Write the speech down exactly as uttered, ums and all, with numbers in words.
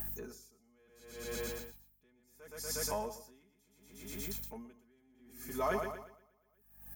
es mit dem Sex aussieht und mit wem die vielleicht